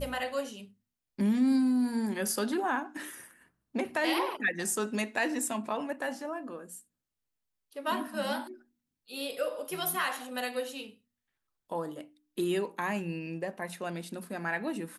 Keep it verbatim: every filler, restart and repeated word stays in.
é Maragogi. Hum, eu sou de lá. Metade, É, metade. Eu sou metade de São Paulo, metade de Alagoas. que bacana. Uhum. E o, o que você acha de Maragogi? Olha, eu ainda particularmente não fui a Maragogi. Eu